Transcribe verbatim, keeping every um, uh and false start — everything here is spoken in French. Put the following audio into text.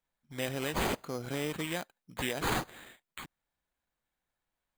Merles Correia Dias